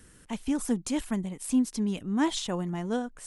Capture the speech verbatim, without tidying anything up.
I feel so different that it seems to me it must show in my looks.